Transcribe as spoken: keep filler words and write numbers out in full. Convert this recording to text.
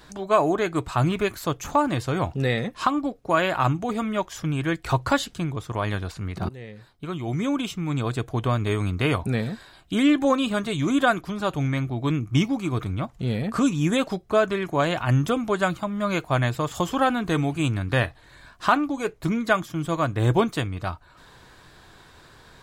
정부가 올해 그 방위백서 초안에서요. 네. 한국과의 안보 협력 순위를 격하시킨 것으로 알려졌습니다. 네. 이건 요미우리 신문이 어제 보도한 내용인데요. 네. 일본이 현재 유일한 군사 동맹국은 미국이거든요. 예. 그 이외 국가들과의 안전보장 협력에 관해서 서술하는 대목이 있는데 한국의 등장 순서가 네 번째입니다.